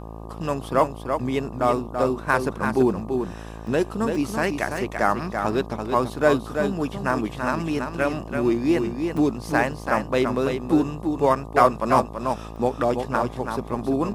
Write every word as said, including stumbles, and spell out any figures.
nông sọc miền đầu từ hai sập nằm buồn nơi nông bị say cả say cắm ở cái tập phơi sợi không mùi nam mùi nam miền trầm mùi viên buồn sáng trong bay mới buồn buồn tòn và nọ một đôi nào chục sập nằm buồn